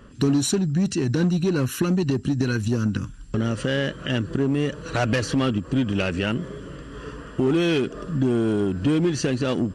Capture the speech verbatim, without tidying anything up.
dont le seul but est d'endiguer la flambée des prix de la viande. On a fait un premier rabaissement du prix de la viande. Au lieu de deux mille cinq cents ou